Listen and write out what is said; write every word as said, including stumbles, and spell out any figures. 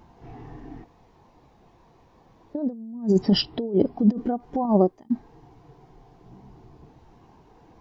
Надо мазаться, что ли? Куда пропало-то?